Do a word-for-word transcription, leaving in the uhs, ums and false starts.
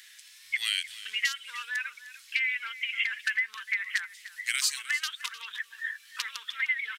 Bueno. Mirando a ver qué noticias tenemos de allá. Gracias. Por lo menos por los, por los medios